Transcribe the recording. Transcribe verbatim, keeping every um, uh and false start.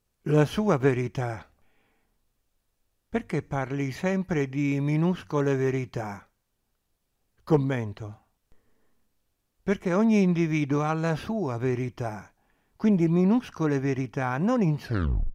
la sua verità. Perché parli sempre di minuscole verità? Commento. Perché ogni individuo ha la sua verità, quindi minuscole verità non in sé